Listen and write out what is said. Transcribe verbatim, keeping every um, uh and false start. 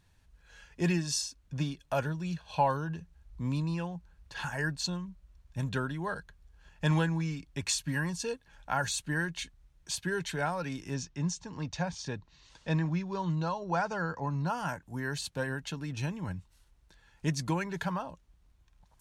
It is the utterly hard, menial, tiresome, and dirty work. And when we experience it, our spirit, spirituality is instantly tested, and we will know whether or not we are spiritually genuine. It's going to come out.